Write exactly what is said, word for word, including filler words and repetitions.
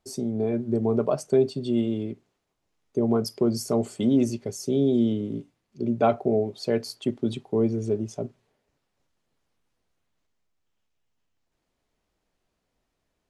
assim, né? Demanda bastante de ter uma disposição física, assim, e lidar com certos tipos de coisas ali, sabe?